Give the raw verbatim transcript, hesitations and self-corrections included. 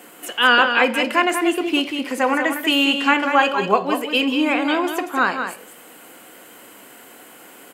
Uh, I did kind of sneak a peek because I wanted to see kind of like what was in here, and I was surprised.